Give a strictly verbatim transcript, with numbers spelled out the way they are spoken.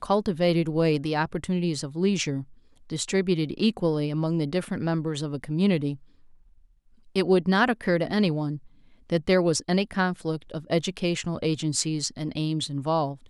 cultivated way the opportunities of leisure, distributed equally among the different members of a community, it would not occur to anyone that there was any conflict of educational agencies and aims involved.